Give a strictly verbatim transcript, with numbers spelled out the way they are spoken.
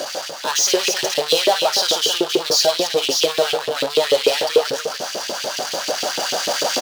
Océus Castañeda pasó sus últimos años dirigiendo la compañía de teatro.